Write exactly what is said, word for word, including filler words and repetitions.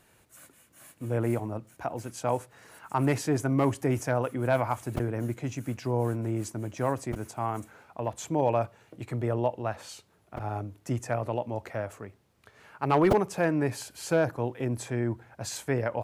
lily on the petals itself. And this is the most detail that you would ever have to do it in, because you'd be drawing these the majority of the time a lot smaller. You can be a lot less um, detailed, a lot more carefree. And now we want to turn this circle into a sphere, or